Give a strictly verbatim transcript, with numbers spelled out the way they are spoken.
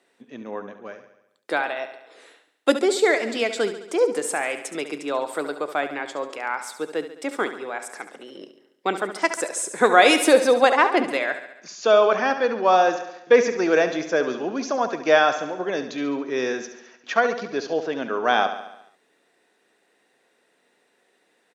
inordinate way. Got it. But this year, Engie actually did decide to make a deal for liquefied natural gas with a different U S company, one from Texas, right? So, so what happened there? So what happened was, basically what Engie said was, well, we still want the gas, and what we're going to do is try to keep this whole thing under wrap.